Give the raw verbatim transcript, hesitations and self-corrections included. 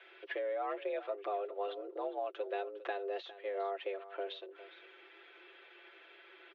The superiority of abode was no more to them than the superiority of person.